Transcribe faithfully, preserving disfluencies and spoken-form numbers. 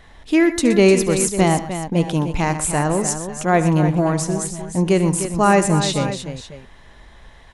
Here two days were spent making pack saddles, driving in horses, and getting supplies in shape.